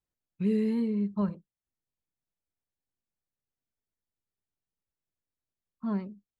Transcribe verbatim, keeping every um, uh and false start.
ええ、はい。はい。